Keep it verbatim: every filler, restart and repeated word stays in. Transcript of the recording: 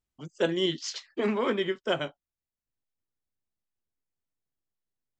ما تستنيش. المهم إني جبتها.